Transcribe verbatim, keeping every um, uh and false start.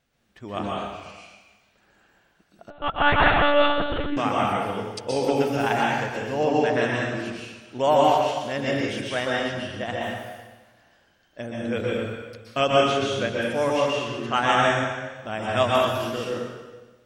to us. I marvel over the fact that an old man who's lost many of his friends to death, and uh, others have been forced to retire by health disorder,